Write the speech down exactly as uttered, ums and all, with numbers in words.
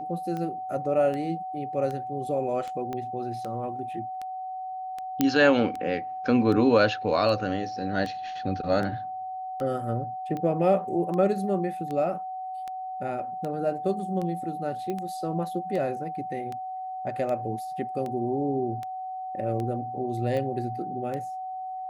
Com certeza adoraria ir, por exemplo, um zoológico, alguma exposição, algo do tipo. Isso é um é, canguru, acho, koala também, esses animais que ficam lá, né? Aham. Tipo, a, ma o- a maioria dos mamíferos lá, ah, na verdade, todos os mamíferos nativos são marsupiais, né? Que tem aquela bolsa, tipo canguru, é, os, am- os lêmures e tudo mais.